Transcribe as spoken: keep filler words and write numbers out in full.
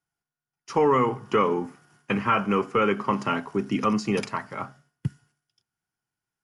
Toro dove and had no further contact with the unseen attacker.